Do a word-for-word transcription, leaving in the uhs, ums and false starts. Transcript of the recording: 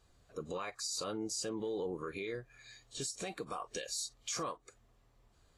The black sun symbol over here. Just think about this. Trump.